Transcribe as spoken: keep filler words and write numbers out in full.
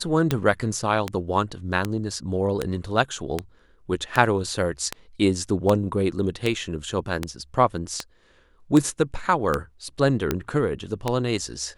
one to reconcile the want of manliness, moral and intellectual, which Harrow asserts is the one great limitation of Chopin's province, with the power, splendor, and courage of the Polonaises.